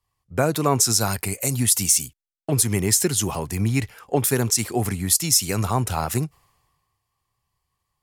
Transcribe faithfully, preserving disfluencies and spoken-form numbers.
Buitenlandse Zaken en Justitie. Onze minister Zouhal Demir ontfermt zich over justitie en handhaving